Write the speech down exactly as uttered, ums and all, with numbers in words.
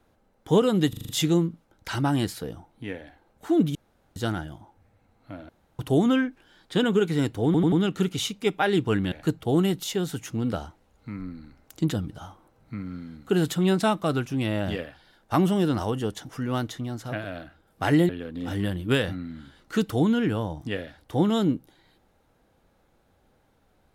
벌었는데 지금 다 망했어요. 예. 그건 니잖아요. 예. 돈을 저는 그렇게 생각해요. 돈, 돈을 그렇게 쉽게 빨리 벌면 예. 그 돈에 치여서 죽는다. 음. 진짜입니다. 음. 그래서 청년사학과들 중에 예. 방송에도 나오죠. 훌륭한 청년사학과. 예. 말년이. 말년이. 말년이. 왜? 음. 그 돈을요. 예. 돈은